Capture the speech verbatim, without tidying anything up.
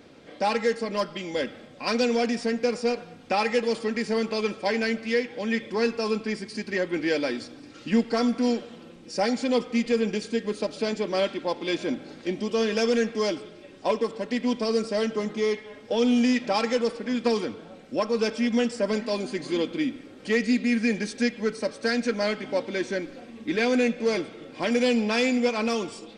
Targets are not being met. Anganwadi Center, sir, target was twenty-seven thousand five hundred ninety-eight, only twelve thousand three hundred sixty-three have been realized. You come to sanction of teachers in district with substantial minority population. In two thousand eleven and twelve, out of thirty-two thousand seven hundred twenty-eight, only target was thirty-two thousand. What was the achievement? seven thousand six hundred three. K G Bs in district with substantial minority population, eleven and twelve, one hundred nine were announced.